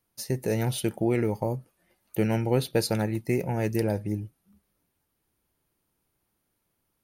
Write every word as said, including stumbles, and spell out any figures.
L'Antiquité ayant secoué l'Europe, de nombreuses personnalités ont aidé la ville.